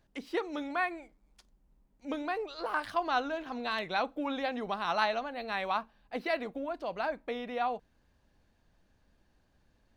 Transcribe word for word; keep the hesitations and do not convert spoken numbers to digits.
ไอ้เหี้ยมึงแม่งมึงแม่งลากเข้ามาเรื่องทำงานอีกแล้วกูเรียนอยู่มหาลัยแล้วมันยังไงวะไอ้เหี้ยเดี๋ยวกูก็จบแล้วอีกปีเดียว